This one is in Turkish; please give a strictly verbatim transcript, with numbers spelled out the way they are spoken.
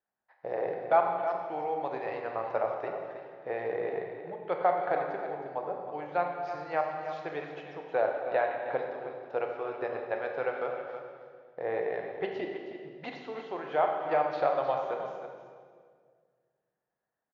Eee, ben bunun çok doğru olmadığına inanan taraftayım. Eee, mutlaka bir kalite korunmalı. O yüzden sizin yaptığınız iş de benim için çok değerli. Yani kalite kontrol tarafı, denetleme tarafı. Eee, peki bir soru soracağım yanlış anlamazsanız.